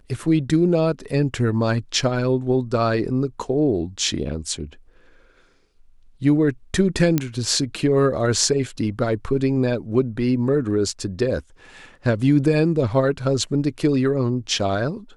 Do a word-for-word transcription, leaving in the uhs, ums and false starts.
"If we do not enter, my child will die in the cold," she answered. "You were too tender to secure our safety by putting that would-be murderess to death. Have you then the heart, husband, to kill your own child?"